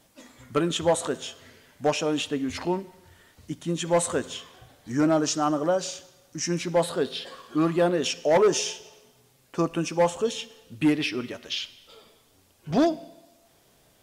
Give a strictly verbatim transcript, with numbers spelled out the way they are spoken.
Birinchi bosqich boshlanishdagi uchqun, ikkinchi bosqich yo'nalishni aniqlash, uchinchi bosqich o'rganish, olish, to'rtinchi bosqich berish, o'rgatish. Bu